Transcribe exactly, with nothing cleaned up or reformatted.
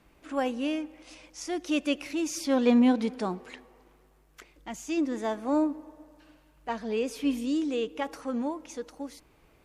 Déployer ce qui est écrit sur les murs du temple. Ainsi, nous avons parlé, suivi les quatre mots qui se trouvent